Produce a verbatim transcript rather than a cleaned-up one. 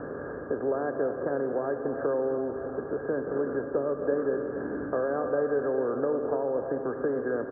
There's lack of county-wide controls. It's essentially just updated or outdated or no policy procedure.